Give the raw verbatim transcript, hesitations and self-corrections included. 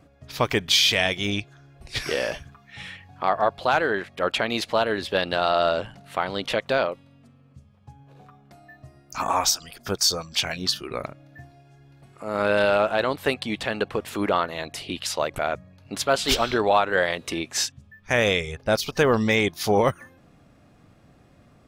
Fucking Shaggy. Yeah. Our, our platter, our Chinese platter has been uh, finally checked out. Awesome. You can put some Chinese food on it. Uh, I don't think you tend to put food on antiques like that. Especially underwater antiques. Hey, that's what they were made for.